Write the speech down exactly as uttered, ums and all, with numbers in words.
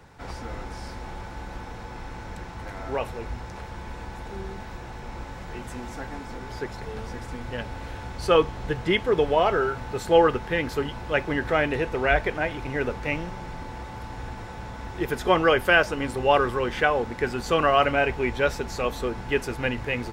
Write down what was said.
So it's uh, roughly eighteen seconds or sixteen. sixteen. Yeah. So the deeper the water, the slower the ping. So you, like when you're trying to hit the rack at night, you can hear the ping. If it's going really fast, that means the water is really shallow because the sonar automatically adjusts itself so it gets as many pings.